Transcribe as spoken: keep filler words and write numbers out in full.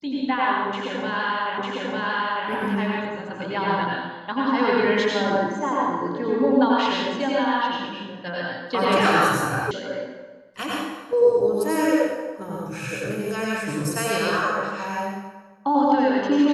地大无穷啊，无穷啊，然后还有怎么怎么样的，然后还有一个人什么一下子就梦到神仙啦、什么什么的这类哦，这样子的。对。哎，我我在呃，不是，那应该是什么三言二拍。哦，对，我听说